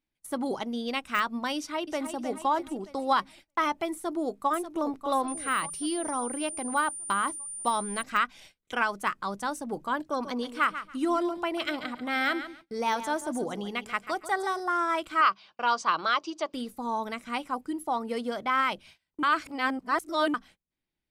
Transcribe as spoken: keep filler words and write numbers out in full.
สบู่อันนี้นะคะไม่ใช่เป็นสบู่ก้อนถูตัวแต่เป็นสบู่ก้อนกลมๆค่ะที่เราเรียกกันว่า bath bomb นะคะเราจะเอาเจ้าสบู่ก้อนกลมอันนี้ค่ะโยนลงไปในอ่างอาบน้ำแล้วเจ้าสบู่อันนี้นะคะก็จะละลายค่ะเราสามารถที่จะตีฟองนะคะให้เขาขึ้นฟองเยอะๆได้อ่ะนั่นกัสโลน